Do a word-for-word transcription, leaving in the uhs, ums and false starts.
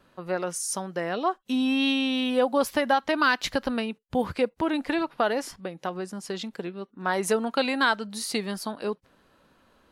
novelas são dela. E eu gostei da temática também, porque, por incrível que pareça, bem, talvez não seja incrível, mas eu nunca li nada do Stevenson. Eu